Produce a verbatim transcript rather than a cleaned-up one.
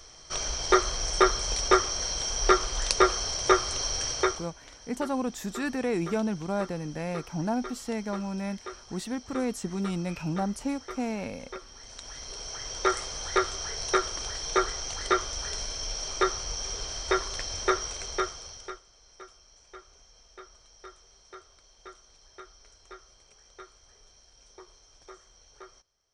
일 차적으로 주주들의 의견을 물어야 되는데 경남에프씨의 경우는 오십일 퍼센트의 지분이 있는 경남체육회